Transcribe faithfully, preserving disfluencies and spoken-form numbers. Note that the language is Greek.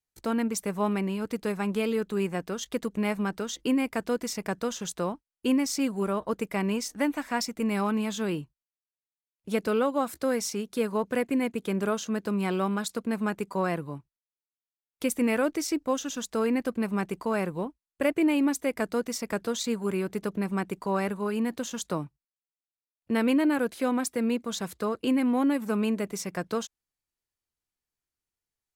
αυτόν εμπιστευόμενοι ότι το Ευαγγέλιο του ύδατος και του πνεύματος είναι εκατό τοις εκατό σωστό, είναι σίγουρο ότι κανείς δεν θα χάσει την αιώνια ζωή. Για το λόγο αυτό εσύ και εγώ πρέπει να επικεντρώσουμε το μυαλό μας στο πνευματικό έργο. Και στην ερώτηση πόσο σωστό είναι το πνευματικό έργο, πρέπει να είμαστε εκατό τοις εκατό σίγουροι ότι το πνευματικό έργο είναι το σωστό. Να μην αναρωτιόμαστε μήπως αυτό είναι μόνο εβδομήντα τοις εκατό